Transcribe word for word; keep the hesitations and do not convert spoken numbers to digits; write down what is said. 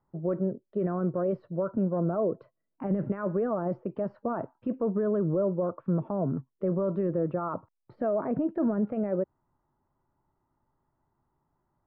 wouldn't, you know, embrace working remote and have now realized that guess what? People really will work from home. They will do their job. So I think the one thing I would